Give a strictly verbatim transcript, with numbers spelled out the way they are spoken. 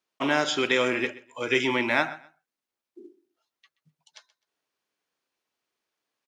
Hona zure orogimena.